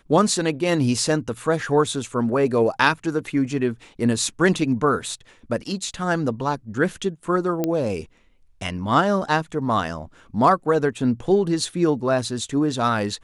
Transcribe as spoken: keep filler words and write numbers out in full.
Once and again he sent the fresh horses from Wago after the fugitive in a sprinting burst, but each time the black drifted further away, and mile after mile Mark Retherton pulled his field glasses to his eyes